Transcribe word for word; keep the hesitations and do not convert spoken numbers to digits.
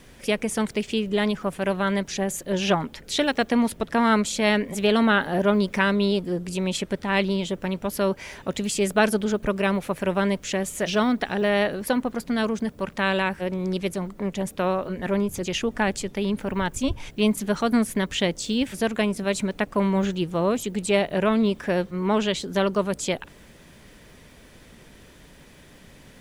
jakie są w tej chwili dla nich oferowane przez rząd. Trzy lata temu spotkałam się z wieloma rolnikami, gdzie mnie się pytali, że pani poseł, oczywiście jest bardzo dużo programów oferowanych przez rząd, ale są po prostu na różnych portalach, nie wiedzą często rolnicy, gdzie szukać tej informacji, więc wychodząc naprzeciw, zorganizowaliśmy taką możliwość, gdzie rolnik może zalogować się